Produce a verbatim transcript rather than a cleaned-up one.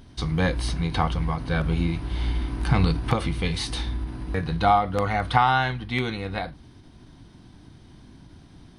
some bets, and he talked to him about that, but he kind of looked puffy-faced. The dog don't have time to do any of that